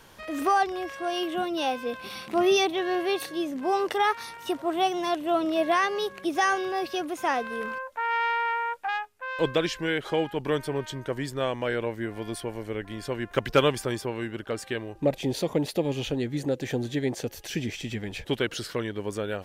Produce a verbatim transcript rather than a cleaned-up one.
Zwolnił swoich żołnierzy. Powiedział, żeby wyszli z bunkra, się pożegnał z żołnierzami i za mną się wysadził. Oddaliśmy hołd obrońcom odcinka Wizna, majorowi Władysławowi Reginisowi, kapitanowi Stanisławowi Brykalskiemu. Marcin Sochoń, Stowarzyszenie Wizna tysiąc dziewięćset trzydzieści dziewięć. Tutaj przy schronie dowodzenia.